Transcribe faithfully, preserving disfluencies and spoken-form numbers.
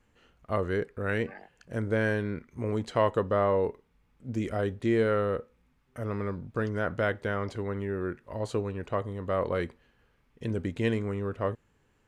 of it, right? And then when we talk about the idea, and I'm going to bring that back down to when you're also when you're talking about like in the beginning when you were talking